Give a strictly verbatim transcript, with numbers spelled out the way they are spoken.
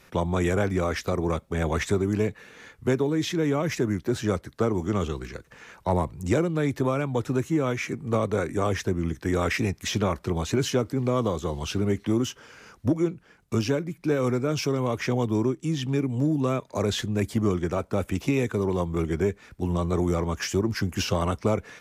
Toplanma yerel yağışlar bırakmaya başladı bile ve dolayısıyla yağışla birlikte sıcaklıklar bugün azalacak. Ama yarından itibaren batıdaki yağışın daha da yağışla birlikte yağışın etkisini arttırmasıyla sıcaklığın daha da azalmasını bekliyoruz. Bugün özellikle öğleden sonra ve akşama doğru İzmir, Muğla arasındaki bölgede, hatta Fethiye'ye kadar olan bölgede bulunanları uyarmak istiyorum. Çünkü sağanaklar